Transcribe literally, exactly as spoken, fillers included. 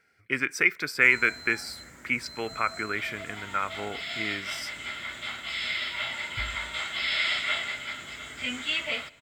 Is it safe to say that this peaceful population in the novel is